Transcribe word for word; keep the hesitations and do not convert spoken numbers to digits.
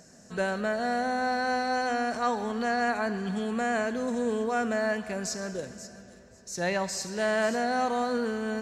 ما أغنى عنه ماله وما كسب سيصلى نارا